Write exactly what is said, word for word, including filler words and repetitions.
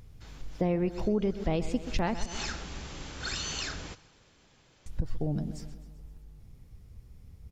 They recorded basic tracks, performance.